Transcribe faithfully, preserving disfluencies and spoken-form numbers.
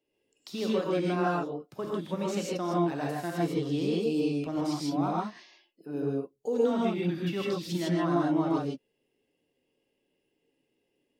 qui redémarre du premier septembre à la fin février et pendant six mois, euh, au nom d'une culture qui finalement à un mois avait